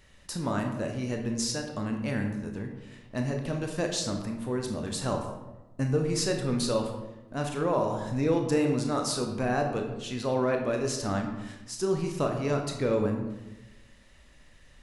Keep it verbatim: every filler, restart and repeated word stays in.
to mind that he had been sent on an errand thither, and had come to fetch something for his mother's health. And though he said to himself, "After all, the old dame was not so bad, but she's all right by this time," still he thought he ought to go and...